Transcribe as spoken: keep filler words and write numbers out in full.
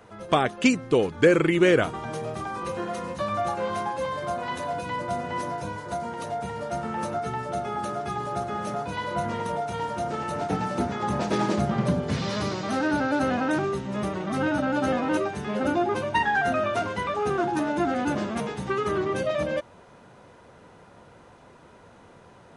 Paquito de Rivera.